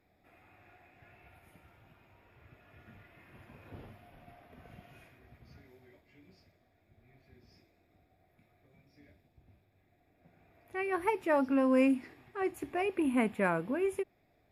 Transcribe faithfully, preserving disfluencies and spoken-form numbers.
See all the options. It is Valencia. Is that your hedgehog, Louis? Oh, it's a baby hedgehog. Where is it?